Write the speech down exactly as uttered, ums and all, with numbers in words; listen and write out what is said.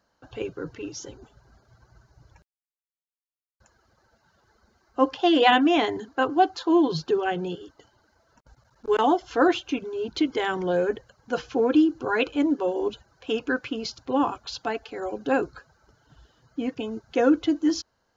paper piecing. Okay, I'm in, but what tools do I need? Well, first you need to download the forty Bright and Bold Paper Pieced Blocks by Carol Doak. You can go to this